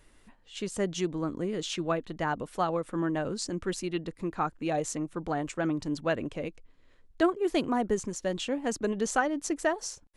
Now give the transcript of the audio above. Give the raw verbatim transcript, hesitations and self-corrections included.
she said jubilantly as she wiped a dab of flour from her nose and proceeded to concoct the icing for Blanche Remington's wedding cake. "Don't you think my business venture has been a decided success?"